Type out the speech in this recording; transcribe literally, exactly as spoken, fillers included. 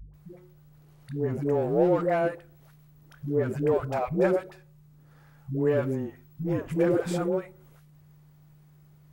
We have the dual roller guide. We have the door top pivot. We have the hinge pivot assembly.